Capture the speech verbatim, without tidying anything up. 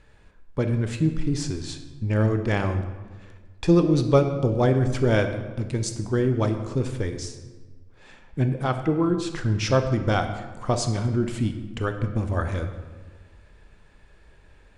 but in a few pieces narrowed down, till it was but the whiter thread against the grey-white cliff face, and afterwards turned sharply back, crossing a hundred feet direct above our head.